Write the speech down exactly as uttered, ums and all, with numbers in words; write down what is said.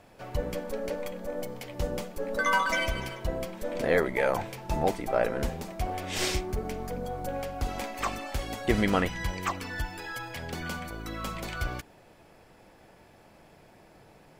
There we go. Multivitamin. Give me money.